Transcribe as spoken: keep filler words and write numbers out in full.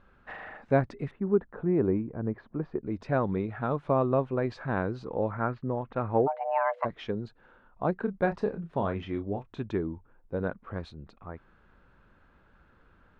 that if you would clearly and explicitly tell me how far Lovelace has or has not a hold on your affections, I could better advise you what to do than at present I